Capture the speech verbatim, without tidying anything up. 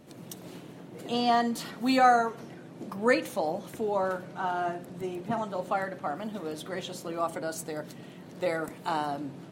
And we are grateful for uh, the Palenville Fire Department, who has graciously offered us their their um,